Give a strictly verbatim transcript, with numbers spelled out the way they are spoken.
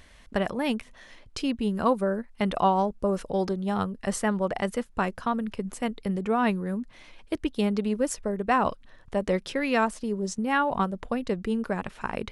But at length, tea being over, and all, both old and young, assembled as if by common consent in the drawing-room, it began to be whispered about that their curiosity was now on the point of being gratified.